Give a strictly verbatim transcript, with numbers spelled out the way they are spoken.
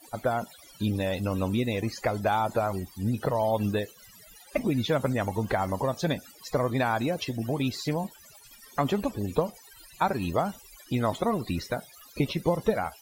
in, non, non viene riscaldata, un microonde, e quindi ce la prendiamo con calma, colazione straordinaria, cibo buonissimo. A un certo punto arriva il nostro autista che ci porterà